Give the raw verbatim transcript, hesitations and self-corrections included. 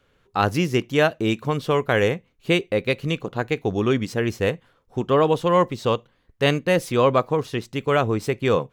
আজি যেতিয়া এইখন চৰকাৰে সেই একেখিনি কথাকে ক'বলৈ বিচাৰিছে সোতৰ বছৰৰ পিছত, তেন্তে চিঞৰ-বাখৰ সৃষ্টি কৰা হৈছে কিয়?